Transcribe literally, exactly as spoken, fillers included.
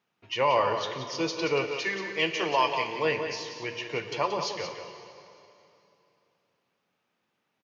The jars consisted of two interlocking links which could telescope.